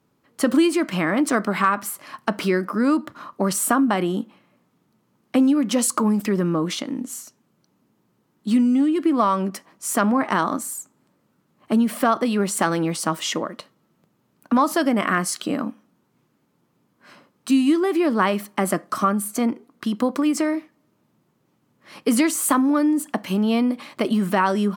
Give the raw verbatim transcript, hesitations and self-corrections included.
to please your parents or perhaps a peer group or somebody, and you were just going through the motions. You knew you belonged somewhere else, and you felt that you were selling yourself short. I'm also going to ask you, do you live your life as a constant people pleaser? Is there someone's opinion that you value